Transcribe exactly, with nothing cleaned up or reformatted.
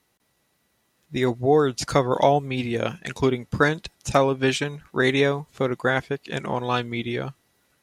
The awards cover all media, including print, television, radio, photographic and online media.